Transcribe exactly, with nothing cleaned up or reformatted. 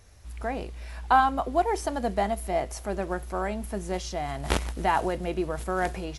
Great. Um, what are some of the benefits for the referring physician that would maybe refer a patient